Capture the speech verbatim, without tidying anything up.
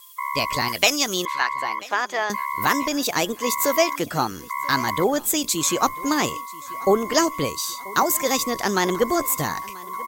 Der kleine Benjamin fragt seinen Vater, wann bin ich eigentlich zur Welt gekommen? Amadoe Cici Opt Mai. Unglaublich, ausgerechnet an meinem Geburtstag.